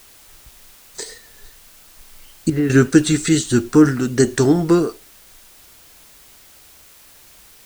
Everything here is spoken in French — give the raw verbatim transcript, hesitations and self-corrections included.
Il est le petit-fils de Paul d'Étombes.